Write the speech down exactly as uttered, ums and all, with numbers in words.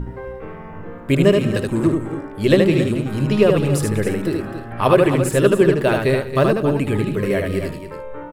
பின்னர் இந்த குழு இலங்கையையும் இந்தியாவையும் சென்றடைந்து அவர்களின் செலவுகளுக்காக பல போட்டிகளில் விளையாடியது.